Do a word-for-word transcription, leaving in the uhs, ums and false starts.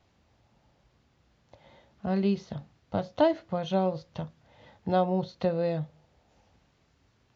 алиса поставь пожалуйста на муз тв